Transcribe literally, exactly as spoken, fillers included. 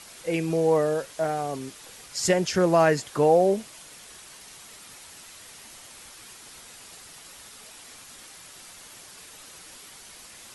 a more um, centralized goal.